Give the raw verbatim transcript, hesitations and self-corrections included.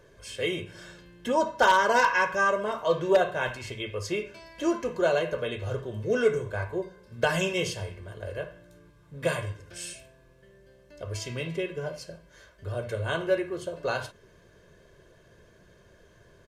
सही त्यो तारा आकारमा अदुवा काटिसकेपछि त्यो टुक्रालाई तपाईले घरको मूल ढोकाको दाहिने साइडमा लगेर गाडिदिनुस्। अब सिमेन्टेड घर छ, घर ढलान गरेको छ, प्लास्टिक